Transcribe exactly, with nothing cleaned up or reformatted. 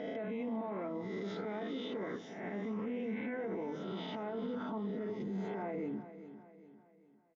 W. Morrow described the shorts as including parables of childhood conflict and striving.